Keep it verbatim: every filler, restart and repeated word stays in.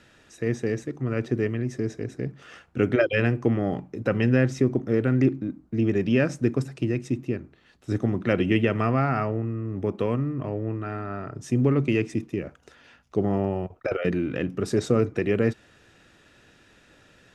C S S, como de H T M L y C S S. Pero claro, eran como, también de haber sido, co- eran li- librerías de cosas que ya existían. Entonces, como claro, yo llamaba a un botón o un símbolo que ya existía. Como, claro, el, el proceso anterior a